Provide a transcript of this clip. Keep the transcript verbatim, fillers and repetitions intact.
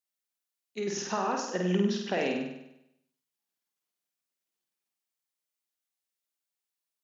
Is fast and loose playing.